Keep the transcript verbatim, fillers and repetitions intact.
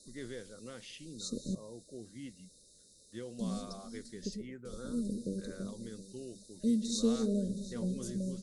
Porque, veja, na China, o Covid deu uma arrefecida, né? É, aumentou o Covid lá, tem algumas indústrias